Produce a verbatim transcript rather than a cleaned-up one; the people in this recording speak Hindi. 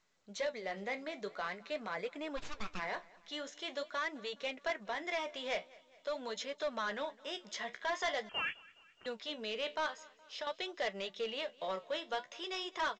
जब लंदन में दुकान के मालिक ने मुझे बताया कि उसकी दुकान वीकेंड पर बंद रहती है, तो मुझे तो मानो एक झटका सा लग गया, क्योंकि मेरे पास शॉपिंग करने के लिए और कोई वक्त ही नहीं था।